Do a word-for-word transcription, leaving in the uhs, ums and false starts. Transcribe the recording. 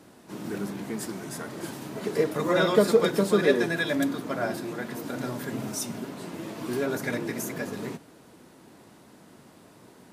de las diligencias necesarias. Eh, Procurador, el caso, ¿se, puede, el caso ¿se podría de... tener elementos para asegurar que se trata de un feminicidio? ¿Cuáles son las características de ley?